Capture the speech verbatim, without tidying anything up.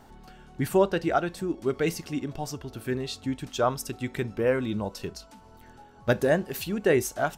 We thought that the other two were basically impossible to finish due to jumps that you can barely not hit. But then, a few days after